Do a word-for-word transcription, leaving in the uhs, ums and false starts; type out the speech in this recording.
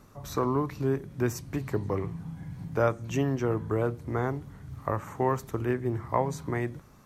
Absolutely despicable that gingerbread men are forced to live in house made